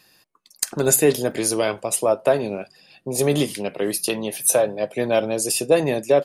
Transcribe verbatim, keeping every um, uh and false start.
Мы настоятельно призываем посла Танина незамедлительно провести неофициальное пленарное заседание для